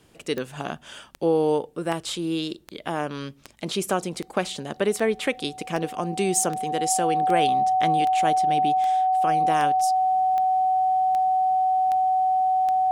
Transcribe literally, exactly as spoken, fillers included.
of her, or that she um, and she's starting to question that. But it's very tricky to kind of undo something that is so ingrained, and you try to maybe find out